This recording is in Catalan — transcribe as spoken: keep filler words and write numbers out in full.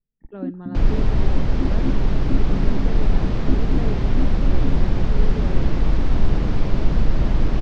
incloent malalties cardiovasculars.